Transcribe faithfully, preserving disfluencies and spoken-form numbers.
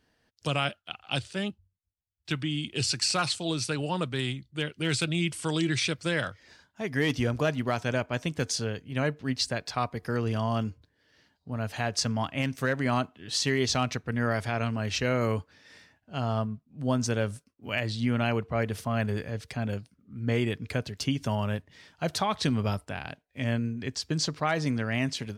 But I, I think to be as successful as they want to be, there, there's a need for leadership there. I agree with you. I'm glad you brought that up. I think that's a, you know, I reached that topic early on when I've had some, and for every on, serious entrepreneur I've had on my show, um, ones that have, as you and I would probably define it, have kind of made it and cut their teeth on it. I've talked to them about that, and it's been surprising their answer to